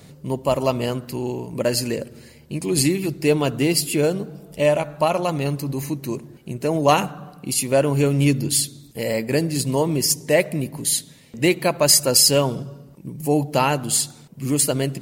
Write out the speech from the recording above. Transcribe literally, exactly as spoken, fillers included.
no parlamento brasileiro. Inclusive, o tema deste ano era Parlamento do Futuro. Então, lá estiveram reunidos é, grandes nomes técnicos de capacitação voltados justamente